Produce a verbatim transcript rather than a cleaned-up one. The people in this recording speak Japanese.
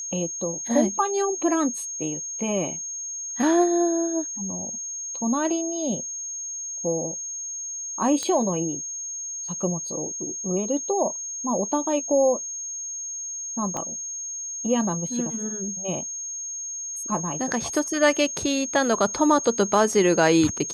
えっと、コはい。ンパニオンプランツって言って、ああ、あの、隣に、こう、相性のいい作物をう植えると、まあ、お互いこう、なんだろう、嫌なうん虫がうん。ね、つかないなんかとか。一つだけ聞いたのがトマトとバジルがいいって